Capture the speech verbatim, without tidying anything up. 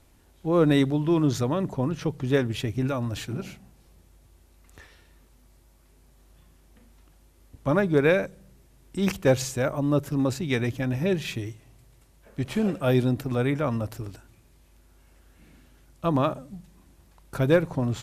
O örneği bulduğunuz zaman konu çok güzel bir şekilde anlaşılır. Bana göre ilk derste anlatılması gereken her şey bütün ayrıntılarıyla anlatıldı. Ama kader konusu